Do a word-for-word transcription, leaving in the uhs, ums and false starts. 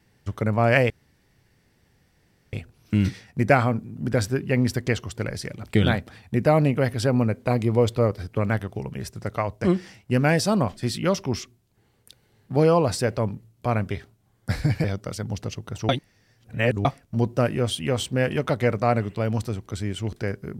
sukkainen vai ei. Mm. Niin tämähän on, mitä sitten jengistä keskustelee siellä. Kyllä. Näin. Niin tämä on niinku ehkä semmoinen, että tähänkin voisi toivottavasti tuoda näkökulmia tätä kautta. Mm. Ja mä en sano, siis joskus voi olla se, että on parempi ehdottaa se mustasukkaisuus. Edu. Mutta jos, jos me joka kerta aina kun tulee mustasukkaisia suhteita,